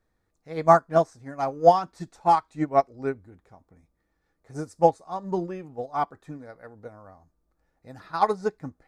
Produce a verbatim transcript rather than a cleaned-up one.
Hey, Mark Nelson here, and I want to talk to you about Live Good Company because it's the most unbelievable opportunity I've ever been around. And how does it compare